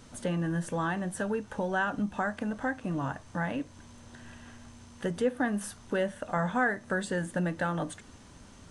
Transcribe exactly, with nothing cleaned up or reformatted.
stand in this line, and so we pull out and park in the parking lot, right? The difference with our heart versus the McDonald's